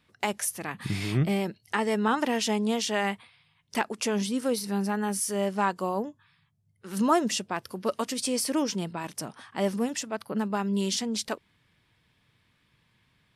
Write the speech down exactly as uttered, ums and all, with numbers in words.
ekstra. Mhm. Ale mam wrażenie, że ta uciążliwość związana z wagą, w moim przypadku, bo oczywiście jest różnie bardzo, ale w moim przypadku ona była mniejsza niż ta